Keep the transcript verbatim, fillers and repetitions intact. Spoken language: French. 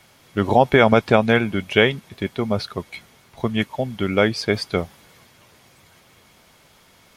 Le grand-père maternel de Jane était Thomas Coke, premier comte de Leicester.